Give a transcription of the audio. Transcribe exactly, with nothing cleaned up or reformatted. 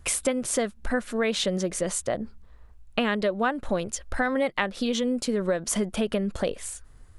Extensive perforations existed, and at one point, permanent adhesion to the ribs had taken place.